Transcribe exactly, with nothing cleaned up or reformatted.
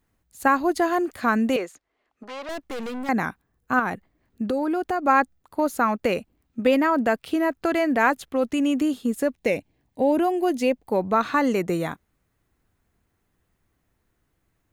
ᱥᱟᱦᱡᱟᱦᱟᱱ ᱠᱷᱟᱱᱫᱮᱥ, ᱵᱮᱨᱟᱨ ᱛᱮᱞᱮᱝᱜᱟᱱᱟ ᱟᱨ ᱫᱚᱣᱞᱚᱛᱟᱵᱟᱫ ᱠᱚ ᱥᱟᱣᱛᱮ ᱵᱮᱱᱟᱣ ᱫᱟᱠᱠᱷᱤᱱᱟᱛᱛᱚ ᱨᱮᱱ ᱨᱟᱡᱽᱯᱨᱚᱛᱤᱱᱤᱫᱷᱤ ᱦᱤᱥᱟᱹᱵᱛᱮ ᱳᱣᱨᱚᱝᱜᱚᱡᱮᱵ ᱠᱚ ᱵᱟᱦᱟᱞ ᱞᱮᱫᱮᱭᱟ ᱾